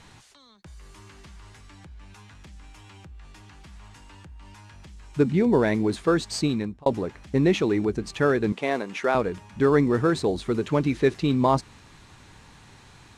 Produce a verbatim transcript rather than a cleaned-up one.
The boomerang was first seen in public, initially with its turret and cannon shrouded, during rehearsals for the twenty fifteen Moscow